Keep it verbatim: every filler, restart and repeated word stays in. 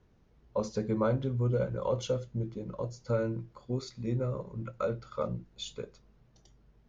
Aus der Gemeinde wurde eine Ortschaft mit den Ortsteilen Groß Lehna und Alt Rannstedt.